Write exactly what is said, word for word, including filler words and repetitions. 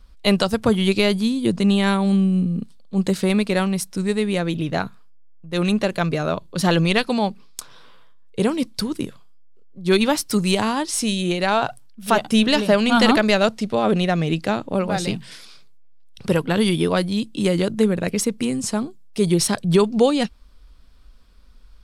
Entonces, pues yo llegué allí, yo tenía un, un T F M que era un estudio de viabilidad de un intercambiador. O sea, lo mío era como... Era un estudio. Yo iba a estudiar si era factible hacer un intercambiador Ajá. tipo Avenida América o algo vale. así. Pero claro, yo llego allí y ellos de verdad que se piensan que yo, esa, yo voy a